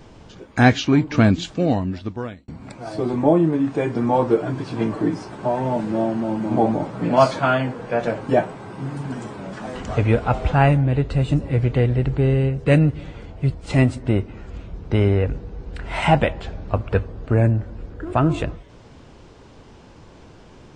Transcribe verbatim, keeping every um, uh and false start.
actually transforms the brain. So the more you meditate, the more the amplitude increase. Oh, more, more, more. More, more. Yes. More time, better. Yeah. If you apply meditation every day a little bit, then you change the, the habit of the brain function.